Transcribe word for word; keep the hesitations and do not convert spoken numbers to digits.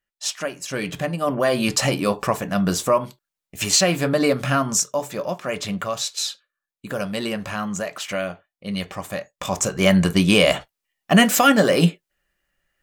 straight through, depending on where you take your profit numbers from. If you save a million pounds off your operating costs, you got a million pounds extra in your profit pot at the end of the year. And then finally,